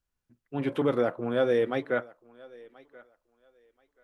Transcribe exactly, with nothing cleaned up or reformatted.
un youtuber de la comunidad de Minecraft.